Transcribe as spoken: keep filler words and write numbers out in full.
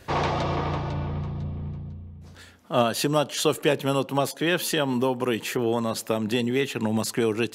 семнадцать часов пять минут в Москве. Всем добрый, чего у нас там, день-вечер, но в Москве уже